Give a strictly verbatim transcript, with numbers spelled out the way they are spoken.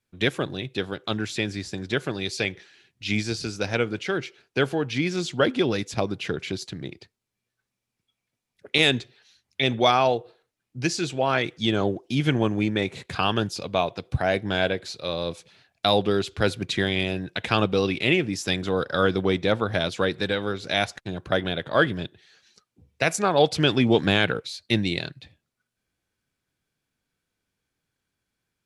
differently, different understands these things differently, is saying Jesus is the head of the church. Therefore, Jesus regulates how the church is to meet. And, and while this is why, you know, even when we make comments about the pragmatics of elders, Presbyterian, accountability, any of these things, or, or the way Dever has, right, that Dever's asking a pragmatic argument, that's not ultimately what matters in the end.